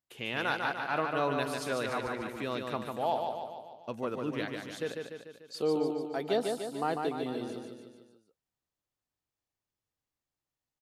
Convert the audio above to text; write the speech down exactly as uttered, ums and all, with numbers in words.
can. I, I, I don't know necessarily how we're going to be feeling come fall of where the Blue Jackets are sitting. So I guess my thing is,